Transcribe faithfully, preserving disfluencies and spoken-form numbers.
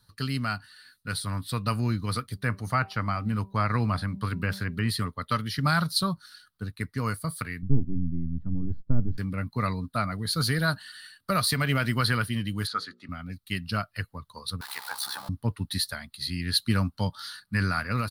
clima, adesso non so da voi cosa, che tempo faccia, ma almeno qua a Roma potrebbe essere benissimo il quattordici marzo, perché piove e fa freddo, quindi diciamo l'estate sembra ancora lontana questa sera, però siamo arrivati quasi alla fine di questa settimana, il che già è qualcosa, perché penso siamo un po' tutti stanchi, si respira un po' nell'aria. Allora